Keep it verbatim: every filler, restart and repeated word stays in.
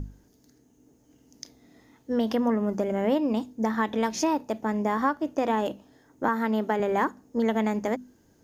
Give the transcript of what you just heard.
මේකේ මුළු මුදලම වෙන්නේ දහඅට ලක්ෂ හැත්තෑ පන්දාහක් විතරයි. වාහනේ බලලා මිල ගණන් තව